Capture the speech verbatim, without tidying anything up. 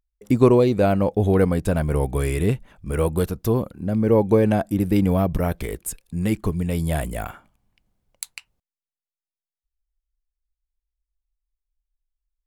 igũrũ wa ithano ũhũre maita na mĩrongo ĩrĩ, mĩrongo ĩtatũ na mĩrongo ĩna irĩ thĩinĩ wa bracket nĩ ikũmi na inyanya.